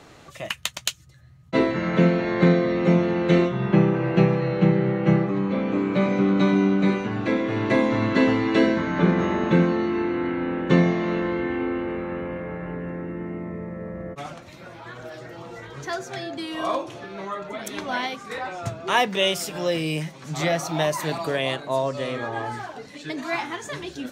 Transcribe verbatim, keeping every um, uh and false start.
Okay. Tell us what you do, what you like. I basically just mess with Grant all day long. And Grant, how does that make you feel?